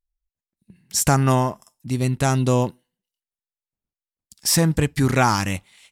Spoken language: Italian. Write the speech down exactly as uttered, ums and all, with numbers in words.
stanno diventando sempre più rare